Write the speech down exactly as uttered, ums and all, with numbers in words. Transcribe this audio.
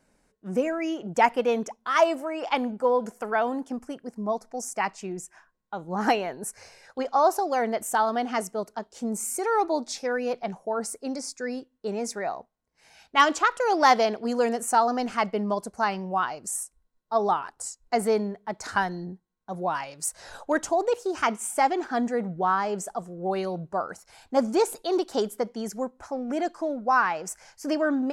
Very decadent ivory and gold throne, complete with multiple statues of lions. We also learn that Solomon has built a considerable chariot and horse industry in Israel. Now in chapter eleven, we learn that Solomon had been multiplying wives. A lot, as in a ton of wives. We're told that he had seven hundred wives of royal birth. Now this indicates that these were political wives, so they were